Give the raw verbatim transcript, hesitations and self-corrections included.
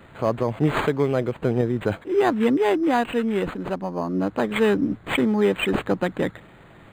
chodzą. Nic szczególnego w tym nie widzę. Ja wiem, ja raczej nie jestem zabobonna, także przyjmuję wszystko tak jak